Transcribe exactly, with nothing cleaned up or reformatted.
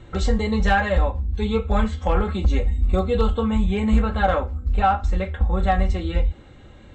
question देने जा रहे हो तो ये पॉइंट्स फॉलो कीजिए, क्योंकि दोस्तों मैं ये नहीं बता रहा हूँ कि आप सिलेक्ट हो जाने चाहिए